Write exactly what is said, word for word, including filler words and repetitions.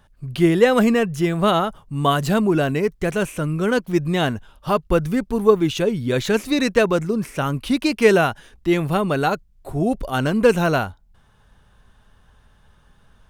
गेल्या महिन्यात जेव्हा माझ्या मुलाने त्याचा संगणक विज्ञान हा पदवीपूर्व विषय यशस्वीरित्या बदलून सांख्यिकी केला तेव्हा मला खूप आनंद झाला.